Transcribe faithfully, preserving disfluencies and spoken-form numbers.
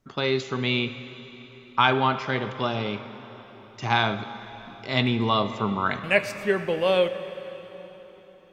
plays for me. I want Trey to play to have any love for Morant. Next tier below,